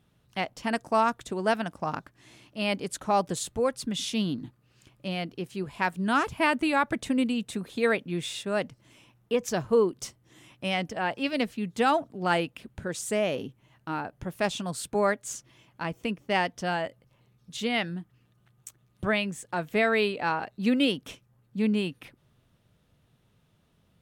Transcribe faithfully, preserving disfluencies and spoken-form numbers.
at ten o'clock to eleven o'clock, and it's called The Sports Machine. And if you have not had the opportunity to hear it, you should. It's a hoot. And uh, even if you don't like, per se, uh, professional sports, I think that uh, Jim brings a very uh, unique, unique